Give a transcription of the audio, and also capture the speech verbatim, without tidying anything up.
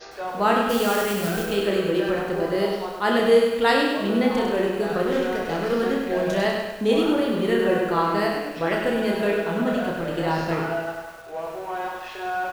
வாடிக்கையாளரின் நம்பிக்கைகளை வெளிப்படுத்துவது அல்லது கிளையண்ட் மின்னஞ்சல்களுக்கு பதிலளிக்க தவறுவது போன்ற நெறிமுறை மீறல்களுக்காக வழக்கறிஞர்கள் அனுமதிக்கப்படுகிறார்கள்.